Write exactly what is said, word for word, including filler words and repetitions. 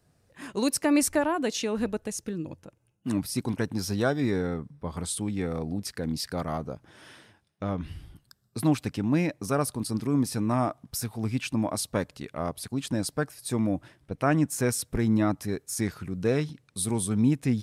Луцька міська рада чи ЛГБТ-спільнота? В цій конкретній заяві агресує Луцька міська рада. Знову ж таки, ми зараз концентруємося на психологічному аспекті, а психологічний аспект в цьому питанні – це сприйняти цих людей, зрозуміти